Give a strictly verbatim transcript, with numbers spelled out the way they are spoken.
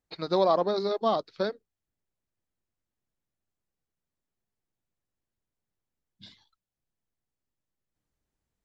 احنا دول عربية زي بعض، فاهم؟